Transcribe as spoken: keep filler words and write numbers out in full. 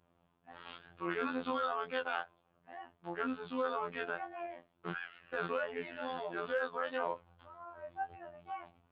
¿Por qué no se sube a la banqueta? ¿Por qué no se sube a la banqueta? El dueño, yo soy el dueño.